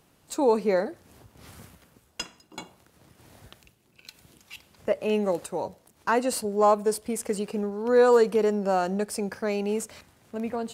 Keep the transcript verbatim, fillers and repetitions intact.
tool here, the angle tool. I just love this piece because you can really get in the nooks and crannies. Let me go and